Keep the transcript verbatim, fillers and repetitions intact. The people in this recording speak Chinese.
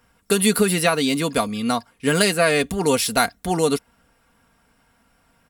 根据科学家的研究表明呢，人类在部落时代，部落的